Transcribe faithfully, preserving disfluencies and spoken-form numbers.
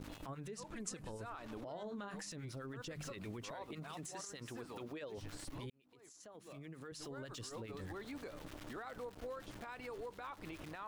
On this principle, all maxims are rejected which are inconsistent with the will, being itself universal legislator. Where you go. Your outdoor porch, patio, or balcony can now